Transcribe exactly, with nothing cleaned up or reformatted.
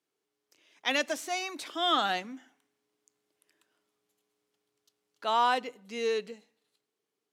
And at the same time, God did